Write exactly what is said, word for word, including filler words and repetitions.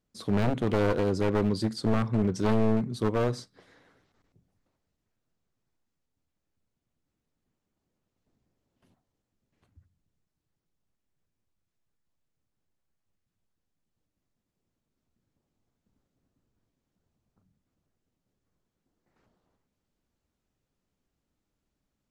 Instrument oder äh, selber Musik zu machen, mit Singen, sowas?